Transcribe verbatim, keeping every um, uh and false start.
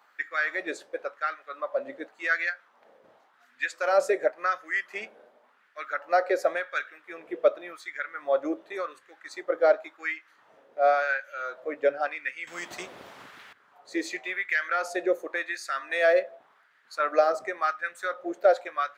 लिखवाए गए जिस पे तत्काल मुकदमा पंजीकृत किया गया। जिस तरह से घटना हुई थी और घटना के समय पर क्योंकि उनकी पत्नी उसी घर में मौजूद थी और उसको किसी प्रकार की कोई आ, आ, कोई जनहानि नहीं हुई थी, सीसीटीवी कैमरा से जो फुटेजेस सामने आए सर्विलांस के माध्यम से और पूछताछ के माध्यम